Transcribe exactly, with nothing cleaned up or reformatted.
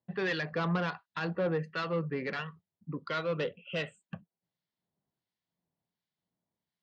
de la Cámara Alta de Estado del Gran Ducado de Hesse.